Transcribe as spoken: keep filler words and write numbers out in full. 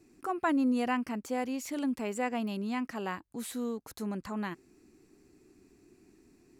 कम्पानिनि रांखान्थियारि सोलोंथाय जागायनायनि आंखालआ उसु खुथु मोनथावना।